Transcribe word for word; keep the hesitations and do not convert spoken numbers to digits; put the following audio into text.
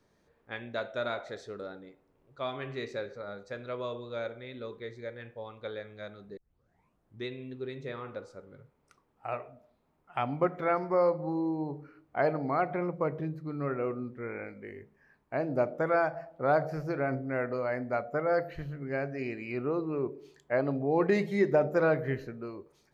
And దత్తరాక్షసుడు అని comment చేశారు చంద్రబాబు గారిని, లోకేష్ గారిని అండ్ పవన్ కళ్యాణ్ గారిని ఉద్దేశించి. దీని గురించి ఏమంటారు సార్ మీరు? అంబటి రాంబాబు ఆయన మాటలు పట్టించుకున్నాడు ఉంటాడండి. ఆయన దత్తరా రాక్షసుడు అంటున్నాడు. ఆయన దత్తరాక్షసుడు కాదు. ఈరోజు ఆయన మోడీకి దత్తరాక్షసుడు.